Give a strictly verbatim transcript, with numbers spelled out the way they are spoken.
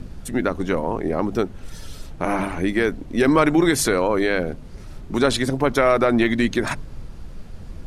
줍니다. 그죠? 예, 아무튼 아 이게 옛말이 모르겠어요. 예, 무자식이 상팔자다는 얘기도 있긴 하.